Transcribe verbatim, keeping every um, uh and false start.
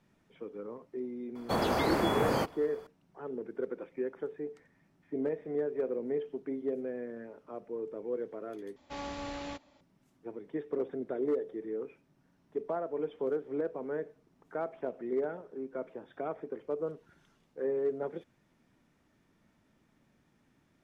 Περισσότερο. Η και, αν μου επιτρέπετε αυτή η έκφραση, στη μέση μιας διαδρομής που πήγαινε από τα βόρεια παράλια της Αφρικής προς την Ιταλία κυρίως, και πάρα πολλές φορές βλέπαμε κάποια πλοία ή κάποια σκάφη, τέλος πάντων, ε, να βρίσκονται